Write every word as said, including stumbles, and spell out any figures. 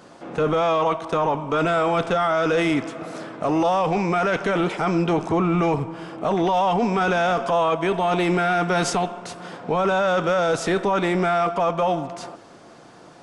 تباركت ربنا وتعاليت، اللهم لك الحمد كله، اللهم لا قابض لما بسطت ولا باسط لما قبضت.